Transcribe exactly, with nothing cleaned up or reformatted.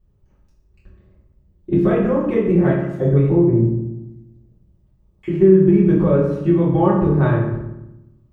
If I don't get the hydrophobic, it will be because you were born to hang.